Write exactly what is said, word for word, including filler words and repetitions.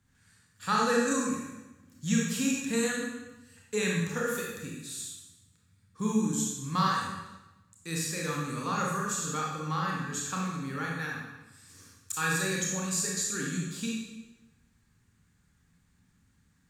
Hallelujah. You keep him in perfect peace, whose mind is stayed on you. A lot of verses about the mind are just coming to me right now. Isaiah twenty-six three. You keep